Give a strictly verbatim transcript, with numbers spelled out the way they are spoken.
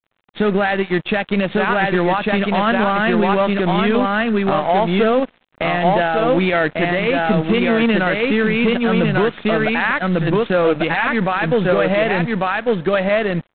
So glad that you're checking us so out. Glad if you're, you're watching online, we welcome online, you. We welcome uh, also, you. And also, uh, we are today and, uh, continuing are in our series on the book series on the book. So if you have your Bibles, go ahead and your Bibles, go ahead and